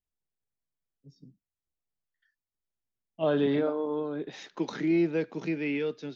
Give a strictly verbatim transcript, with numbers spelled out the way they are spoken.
Assim. Olha, eu corrida, corrida e eu temos